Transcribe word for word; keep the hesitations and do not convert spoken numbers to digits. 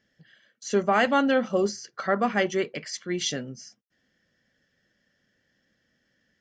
survive on their host's carbohydrate excretions.